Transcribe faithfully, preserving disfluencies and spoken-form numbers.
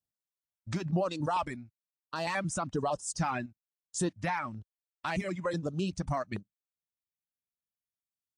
Good morning, Robin. I am Sumter Rothstein. Sit down. I hear you were in the meat department.